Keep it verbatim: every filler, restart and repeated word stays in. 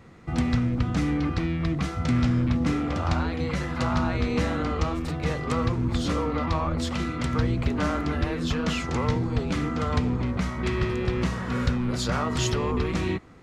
I get high and I love to get low, so the hearts keep breaking and the heads just roll. You know, that's how the story